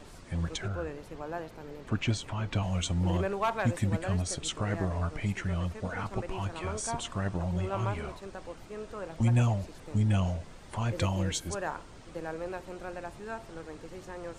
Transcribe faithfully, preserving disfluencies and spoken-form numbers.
In return, for just five dollars a month, you can become a subscriber on our Patreon or Apple Podcast subscriber-only audio. We know, we know, five dollars is... de la almendra central de la ciudad, en los veintiséis años